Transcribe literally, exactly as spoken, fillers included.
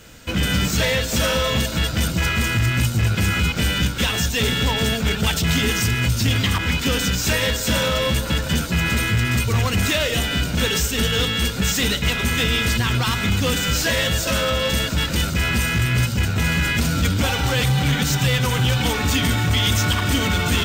Said so. Gotta stay home and watch your kids tonight because she said so. But I wanna tell you, better sit up and say that everything's not right because she said so. You better break through, stand on your own two feet, stop doing the thing.